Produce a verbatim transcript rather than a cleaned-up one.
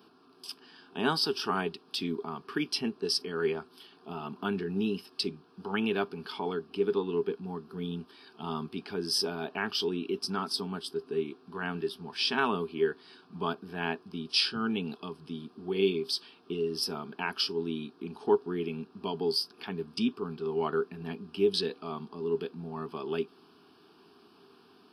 I also tried to uh, pre-tint this area um, underneath to bring it up in color, give it a little bit more green, um, because uh, actually it's not so much that the ground is more shallow here, but that the churning of the waves is um, actually incorporating bubbles kind of deeper into the water, and that gives it um, a little bit more of a light